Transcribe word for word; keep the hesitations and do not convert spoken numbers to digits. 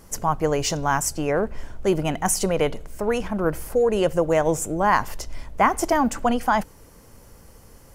its population last year, leaving an estimated three hundred forty of the whales left. That's down twenty-five